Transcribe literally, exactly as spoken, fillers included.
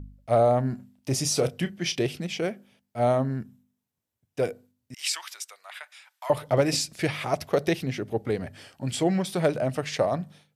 Ähm, das ist so eine typisch technische. Ähm, der, ich suche das dann nachher. Auch, aber das ist für Hardcore-technische Probleme. Und so musst du halt einfach schauen,